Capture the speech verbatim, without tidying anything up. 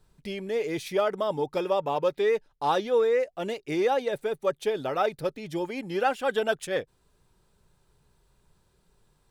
ટીમને એશિયાડમાં મોકલવા બાબતે આઈ.ઓ.એ. અને એ આઈ એફ એફ વચ્ચે લડાઈ થતી જોવી નિરાશાજનક છે.